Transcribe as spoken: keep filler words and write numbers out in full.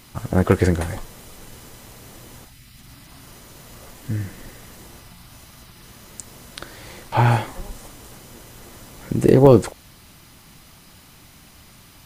나는 그렇게 생각해. 음. 아, 근데 이거